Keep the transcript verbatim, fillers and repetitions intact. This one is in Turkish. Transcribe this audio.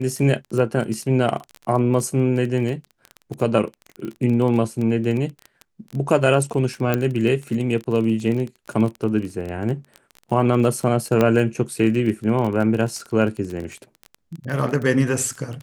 kendisini zaten ismini anmasının nedeni, bu kadar ünlü olmasının nedeni bu kadar az konuşmayla bile film yapılabileceğini kanıtladı bize yani. O anlamda sanatseverlerin çok sevdiği bir film ama ben biraz sıkılarak izlemiştim. Herhalde beni de sıkar.